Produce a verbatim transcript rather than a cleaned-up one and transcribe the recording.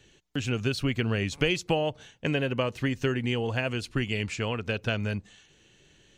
version of This Week in Rays Baseball. And then at about three thirty, Neil will have his pregame show. And at that time, then